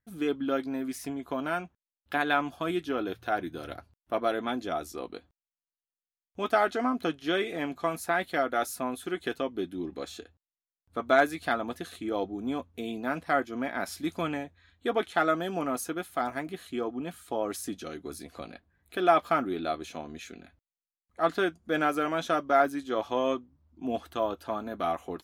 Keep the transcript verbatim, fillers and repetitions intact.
وبلاگ نویسی میکنن قلم‌های جالب‌تری دارن و برای من جذابه. مترجمم تا جای امکان سعی کرده از سانسور کتاب به دور باشه و بعضی کلمات خیابونی رو عیناً ترجمه اصلی کنه یا با کلمه مناسب فرهنگ خیابون فارسی جایگزین کنه که لبخند روی لب شما میشونه. البته به نظر من شاید بعضی جاها محتاطانه برخورد